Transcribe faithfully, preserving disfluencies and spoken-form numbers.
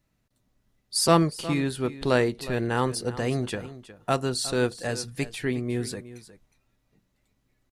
Some cues were played to announce a danger, others served as victory music.